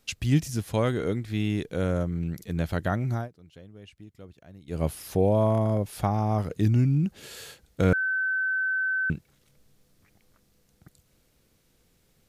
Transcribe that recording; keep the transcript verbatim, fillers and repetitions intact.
spielt diese Folge irgendwie ähm, in der Vergangenheit und Janeway spielt, glaube ich, eine ihrer VorfahrInnen. Äh,